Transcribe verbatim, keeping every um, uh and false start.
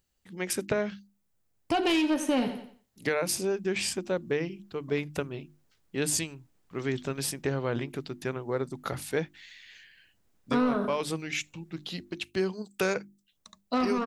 Como é que você tá? Tô bem, e você? Graças a Deus que você tá bem, tô bem também. E assim, aproveitando esse intervalinho que eu tô tendo agora do café, dei uma Ah, pausa no estudo aqui pra te perguntar. Eu aham,